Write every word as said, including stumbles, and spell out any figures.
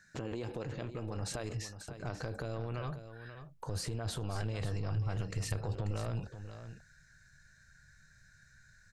Días, por ejemplo, en Buenos Aires. Acá cada uno cocina a su manera, digamos, a lo que se ha acostumbrado en,